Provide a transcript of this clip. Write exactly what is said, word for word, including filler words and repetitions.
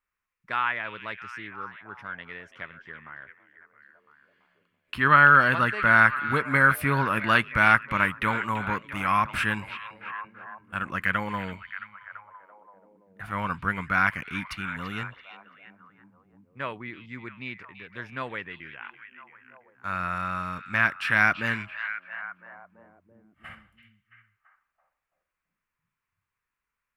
guy I would like to see re- returning. It is Kevin Kiermaier. Kiermaier, I'd like back. Whit Merrifield, I'd like back, but I don't know about the option. I don't like. I don't know if I want to bring him back at eighteen million. No, we. You would need. There's no way they do that. Uh, Matt Chapman.